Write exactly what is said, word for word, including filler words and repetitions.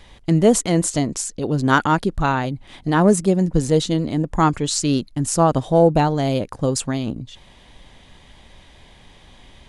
In this instance, it was not occupied, and I was given the position in the prompter's seat and saw the whole ballet at close range.